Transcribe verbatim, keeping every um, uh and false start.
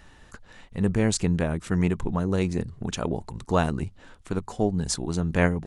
and a bearskin bag for me to put my legs in, which I welcomed gladly, for the coldness was unbearable.